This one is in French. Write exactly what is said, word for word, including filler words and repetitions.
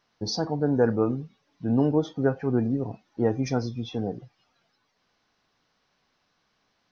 Une cinquantaine d'albums, de nombreuses couvertures de livres et affiches institutionnelles.